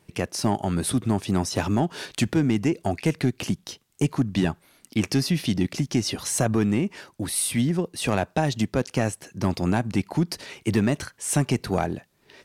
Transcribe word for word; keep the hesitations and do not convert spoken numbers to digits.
quatre cents en me soutenant financièrement, tu peux m'aider en quelques clics. Écoute bien. Il te suffit de cliquer sur s'abonner ou suivre sur la page du podcast dans ton app d'écoute et de mettre cinq étoiles.